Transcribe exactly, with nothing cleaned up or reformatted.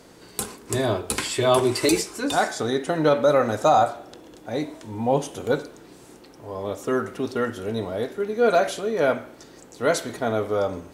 Now, shall we taste this? Actually, it turned out better than I thought. I ate most of it. Well, a third or two thirds of it anyway. It's really good, actually. Uh, the recipe kind of um,